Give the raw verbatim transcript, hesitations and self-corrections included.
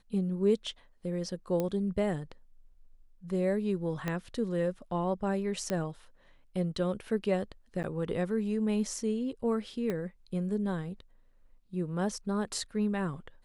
in which there is a golden bed. There you will have to live all by yourself, and don't forget that whatever you may see or hear in the night, you must not scream out,